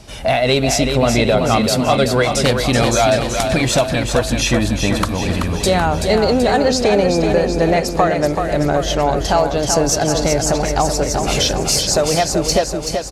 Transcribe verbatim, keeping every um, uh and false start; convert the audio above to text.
at A B C Columbia dot com. Some other great tips, you know, uh, put yourself in a person's shoes and things is what we do. Yeah, and, and understanding the, the next part of emotional intelligence is understanding someone else's emotions. So we have some tips.